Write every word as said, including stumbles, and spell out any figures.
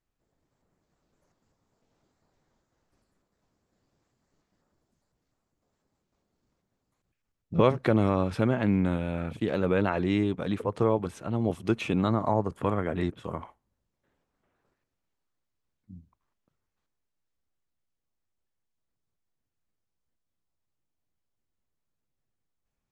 دارك، انا سامع ان في قلبان عليه بقالي فتره، بس انا ما فضيتش ان انا اقعد اتفرج عليه بصراحه.